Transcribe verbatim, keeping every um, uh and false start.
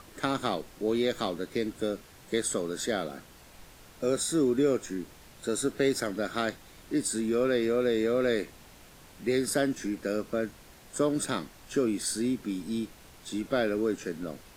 他好我也好的天歌给守了下来。而四五六局则是非常的嗨，一直游垒游垒游垒，连三局得分，中场就以十一比一击败了味全龙。